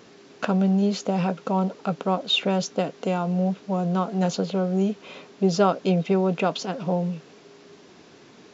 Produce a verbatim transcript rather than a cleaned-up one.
companies that have gone abroad stressed that their move will not necessarily result in fewer jobs at home